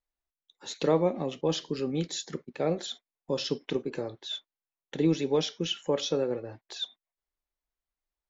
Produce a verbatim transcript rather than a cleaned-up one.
Es troba als boscos humits tropicals o subtropicals, rius i boscos força degradats.